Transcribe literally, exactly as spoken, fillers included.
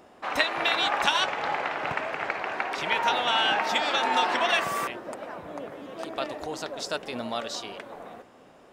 点目にいった。決めたのはきゅうばんの久保です。キーパーと交錯したっていうのもあるし、